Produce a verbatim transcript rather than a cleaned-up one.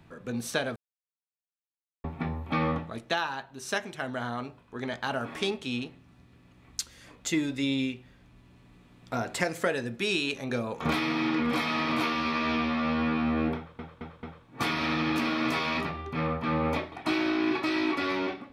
But instead of like that, the second time around, we're gonna add our pinky to the uh, tenth fret of the B and go.